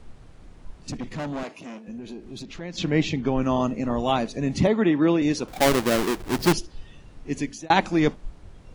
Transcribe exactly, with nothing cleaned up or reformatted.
to become like Ken, and there's a there's a transformation going on in our lives, and integrity really is a part of that. It, it just it's exactly a